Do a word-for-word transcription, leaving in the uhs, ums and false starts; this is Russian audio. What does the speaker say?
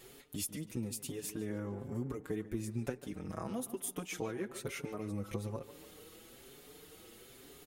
действительности, если выборка репрезентативна. А у нас тут сто человек совершенно разных разворотов.